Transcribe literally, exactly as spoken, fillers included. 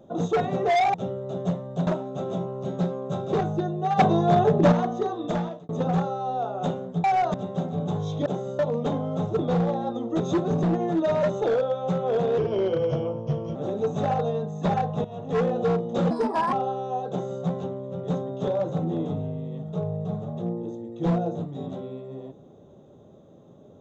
Straight up, 'cause you never got your my guitar. She gets so loose, the man, the richest he loves her. And in the silence I can hear the broken hearts. It's because of me, it's because of me.